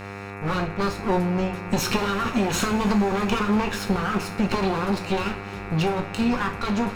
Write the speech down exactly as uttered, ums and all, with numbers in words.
One plus omni. इसके अलावा Acer ने तो बोला कि हमने एक स्मार्ट स्पीकर लॉन्च किया जो कि आपका जो